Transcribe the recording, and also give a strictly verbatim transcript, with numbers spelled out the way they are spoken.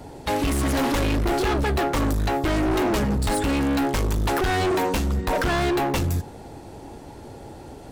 Pieces away, we jump at the ball when we want to scream. Climb, climb.